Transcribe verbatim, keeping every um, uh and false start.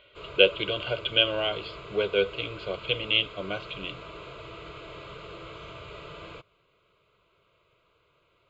that you don't have to memorize whether things are feminine or masculine.